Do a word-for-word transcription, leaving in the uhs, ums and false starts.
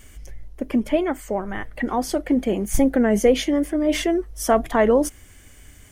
The container format can also contain synchronization information, subtitles,